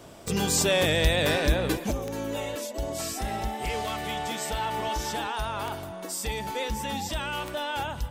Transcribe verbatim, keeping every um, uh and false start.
No céu, no mesmo céu, eu a vi desabrochar, ser desejada.